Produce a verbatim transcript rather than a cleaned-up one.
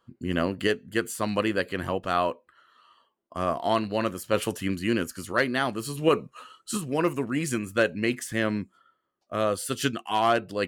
You know, get get somebody that can help out uh, on one of the special teams units. Because right now, this is what this is one of the reasons that makes him uh, such an odd, like,